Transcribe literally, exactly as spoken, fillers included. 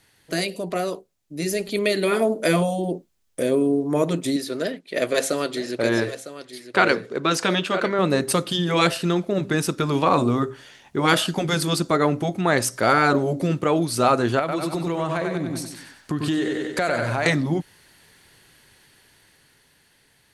Tem comprado. Dizem que melhor é o, é o, é o modo diesel, né? Que é a versão a diesel, quer dizer. É, cara, é basicamente uma caminhonete, só que eu acho que não compensa pelo valor. Eu acho que compensa você pagar um pouco mais caro ou comprar usada já, você comprou uma Hilux. Porque, cara, Hilux